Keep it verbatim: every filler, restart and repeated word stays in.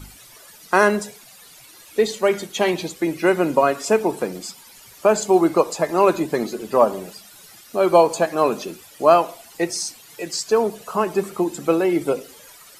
And this rate of change has been driven by several things. First of all, we've got technology things that are driving us. Mobile technology. Well, it's, it's still quite difficult to believe that